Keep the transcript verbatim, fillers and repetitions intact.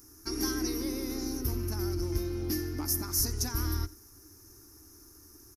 Andare lontano, bastasse già